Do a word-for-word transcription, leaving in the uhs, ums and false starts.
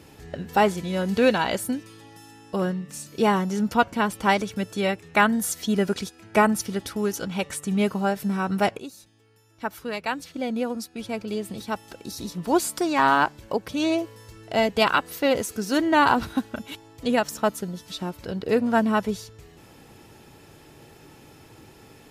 weiß ich nicht, einen Döner essen. Und ja, in diesem Podcast teile ich mit dir ganz viele, wirklich ganz viele Tools und Hacks, die mir geholfen haben, weil ich habe früher ganz viele Ernährungsbücher gelesen. Ich habe, ich, ich wusste ja, okay, äh, der Apfel ist gesünder, aber ich habe es trotzdem nicht geschafft. Und irgendwann habe ich